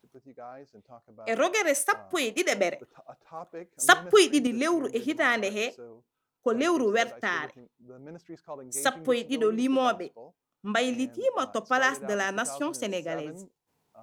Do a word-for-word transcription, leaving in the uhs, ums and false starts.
e rogere sappo e ɗiɗi ɓere sappo e ɗiɗi lewru e hitande he ko lewru wertare sappo e ɗiɗo limoɓe mbaylitima to Place de la Nation sénégalaise